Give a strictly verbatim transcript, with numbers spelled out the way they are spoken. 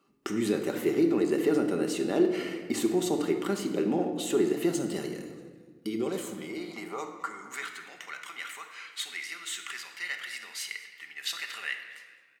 plus interférer dans les affaires internationales et se concentrer principalement sur les affaires intérieures. Et dans la foulée, il évoque ouvertement pour la première fois son désir de se présenter à la présidentielle de mille neuf cent quatre-vingt-huit.